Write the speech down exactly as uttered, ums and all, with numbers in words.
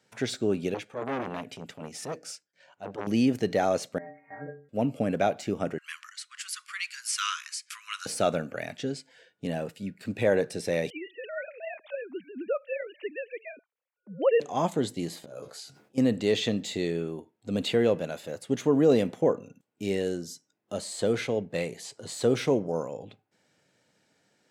after-school Yiddish program in nineteen twenty-six. I believe the Dallas branch had at one point about two hundred members, which was a pretty good size for one of the southern branches. You know, if you compared it to, say, a Houston or Atlanta, it was, it was up there, it was significant. What it offers these folks, in addition to the material benefits, which were really important, is a social base, a social world